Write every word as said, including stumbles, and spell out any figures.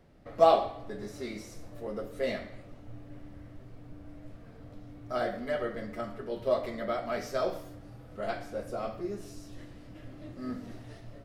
about the deceased for the family. I've never been comfortable talking about myself. Perhaps that's obvious. Mm.